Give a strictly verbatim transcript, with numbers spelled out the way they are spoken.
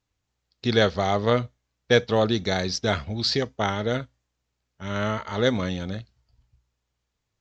que levava petróleo e gás da Rússia para a Alemanha, né?